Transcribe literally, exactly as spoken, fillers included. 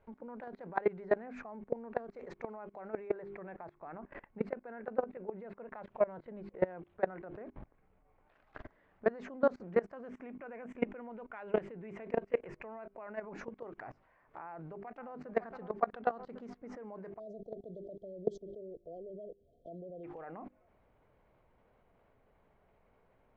সম্পূর্ণটা হচ্ছে বাড়ির ডিজাইনের, সম্পূর্ণটা হচ্ছে স্টোন ওয়ার্ক করানো, রিয়েল স্টোনের কাজ করানো। নিচের প্যানেলটাতে হচ্ছে গর্জিয়াস করে কাজ করানো আছে নিচে প্যানেলটাতে। বেশ সুন্দর ড্রেসটা হচ্ছে স্লিপটা দেখেন, স্লিপের মধ্যে কাজ রয়েছে, দুই সাইডে হচ্ছে স্টোন ওয়ার্ক করানো এবং সুতোর কাজ। আর দোপাট্টাটা হচ্ছে দেখাচ্ছি, দোপাট্টাটা হচ্ছে কিসমিসের মধ্যে পাঁচ হাতের একটা দোপাট্টা হবে, সুতো অল ওভার এমব্রয়ডারি করানো।